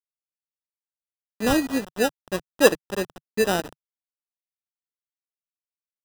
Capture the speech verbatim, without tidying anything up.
Многие звезды вскоре спродюсировали.